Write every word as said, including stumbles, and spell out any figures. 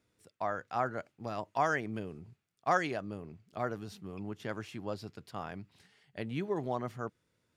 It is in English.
Ar, Ar, well, Ari Moon, Aria Moon, Artemis Moon, whichever she was at the time, and you were one of her